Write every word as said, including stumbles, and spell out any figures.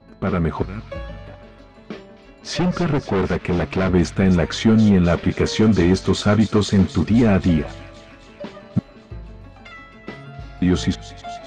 para mejorar. Siempre recuerda que la clave está en la acción y en la aplicación de estos hábitos en tu día a día. Dios y